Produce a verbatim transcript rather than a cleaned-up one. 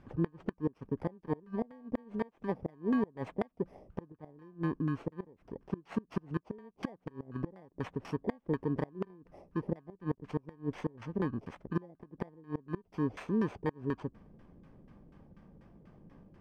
ma выступивший контроль за производство хранения, доставки, приготовления и сервировки. КФС чрезвычайно тщательно отбирают поставщиков и контролируют их работу на протяжении всего сотрудничества. Для приготовления блюд КФС используется